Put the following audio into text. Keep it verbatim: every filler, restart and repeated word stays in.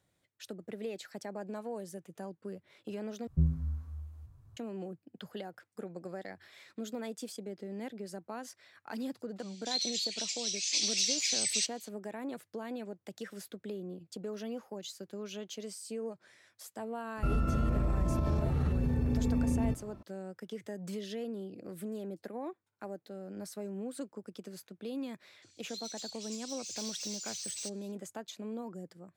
чтобы привлечь хотя бы одного из этой толпы. Ее нужно... Чем ему тухляк, грубо говоря? Нужно найти в себе эту энергию, запас, а не откуда-то брать, они все проходят. Вот здесь случается выгорание в плане вот таких выступлений. Тебе уже не хочется, ты уже через силу вставай, иди, давай, спой. То, что касается вот каких-то движений вне метро, а вот на свою музыку, какие-то выступления, еще пока такого не было, потому что мне кажется, что у меня недостаточно много этого.